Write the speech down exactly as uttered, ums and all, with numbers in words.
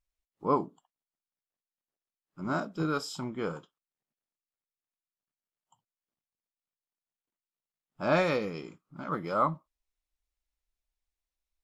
Whoa. And that did us some good. Hey, there we go.